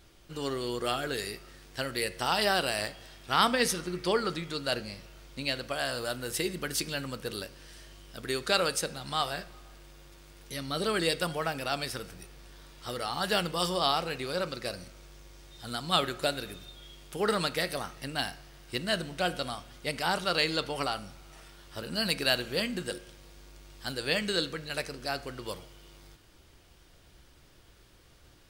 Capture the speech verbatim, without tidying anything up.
ஒரு ஒரு ஆள் தன்னுடைய தாயாரை ராமேஸ்வரத்துக்கு தோளில் தூக்கிட்டு வந்தாருங்க. நீங்கள் அந்த ப அந்த செய்தி படிச்சிங்களான்னு நம்ம தெரில. அப்படி உட்கார வச்சிருந்த அம்மாவை என் மதுரை வழியாக தான் போனாங்க ராமேஸ்வரத்துக்கு. அவர் ஆஜானுபாக ஆறு அடி உயரம் இருக்காருங்க. அந்த அம்மா அப்படி உட்காந்துருக்குது. இப்போ கூட நம்ம கேட்கலாம், என்ன என்ன அது முட்டாள்தனம், என் காரில் ரயிலில் போகலான்னு. அவர் என்ன நினைக்கிறாரு, வேண்டுதல். அந்த வேண்டுதல் படி நடக்கிறதுக்காக கொண்டு போகிறோம்.